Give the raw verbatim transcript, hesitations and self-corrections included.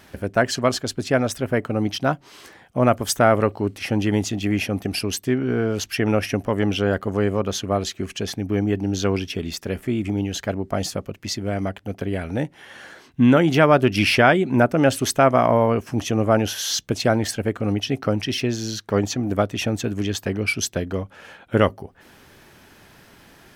Tak, Suwalska Specjalna Strefa Ekonomiczna, ona powstała w roku tysiąc dziewięćset dziewięćdziesiątym szóstym. Z przyjemnością powiem, że jako wojewoda suwalski ówczesny byłem jednym z założycieli strefy i w imieniu Skarbu Państwa podpisywałem akt notarialny. No i działa do dzisiaj, natomiast ustawa o funkcjonowaniu specjalnych stref ekonomicznych kończy się z końcem dwa tysiące dwudziestego szóstego roku.